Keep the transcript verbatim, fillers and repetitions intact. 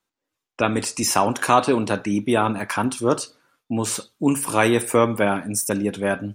Damit die Soundkarte unter Debian erkannt wird, muss unfreie Firmware installiert werden.